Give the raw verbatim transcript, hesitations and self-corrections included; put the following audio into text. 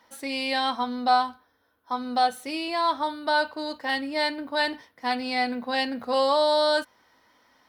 Sia hamba, hamba sia hamba ku kan yen quen, kan yen quen cause.